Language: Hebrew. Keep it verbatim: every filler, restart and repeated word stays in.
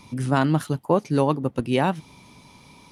מגוון מחלקות, לא רק בפגייה.